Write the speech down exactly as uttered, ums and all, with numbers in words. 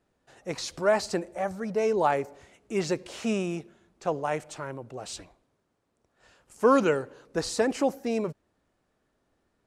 expressed in everyday life is a key to a lifetime of blessing. Further, the central theme of